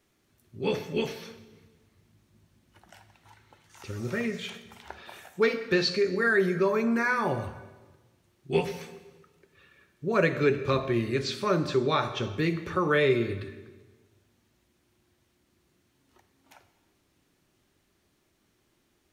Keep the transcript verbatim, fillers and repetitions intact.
Woof, woof. Turn the page. Wait, Biscuit, where are you going now? Woof. What a good puppy. It's fun to watch a big parade.